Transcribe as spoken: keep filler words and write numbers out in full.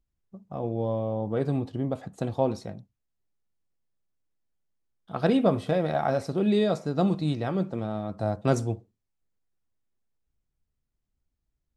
او بقيه المطربين بقى في حته تانية خالص يعني. غريبه مش فاهم، اصل تقول لي ايه، اصل دمه تقيل يا عم، انت ما انت هتناسبه.